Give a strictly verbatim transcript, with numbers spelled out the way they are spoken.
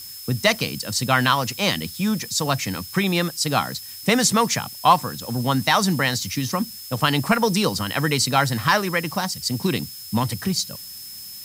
With decades of cigar knowledge and a huge selection of premium cigars, Famous Smoke Shop offers over one thousand brands to choose from. You'll find incredible deals on everyday cigars and highly rated classics, including Monte Cristo.